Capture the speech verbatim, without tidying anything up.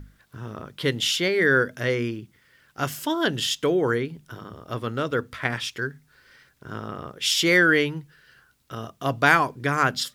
uh, can share a a fun story uh, of another pastor uh, sharing uh, about God's